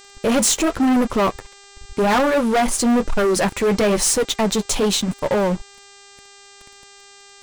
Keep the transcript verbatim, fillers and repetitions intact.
It had struck nine o'clock, the hour of rest and repose after a day of such agitation for all.